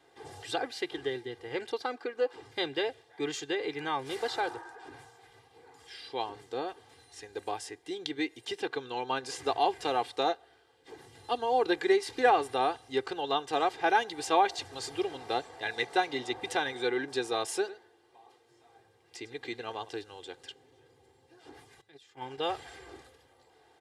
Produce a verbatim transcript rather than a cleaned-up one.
güzel bir şekilde elde etti. Hem totem kırdı hem de görüşü de eline almayı başardı. Şu anda senin de bahsettiğin gibi iki takımın ormancısı da alt tarafta. Ama orada Graves biraz daha yakın olan taraf herhangi bir savaş çıkması durumunda, yani Matt'ten gelecek bir tane güzel ölüm cezası Team Liquid'in avantajına olacaktır. Evet, şu anda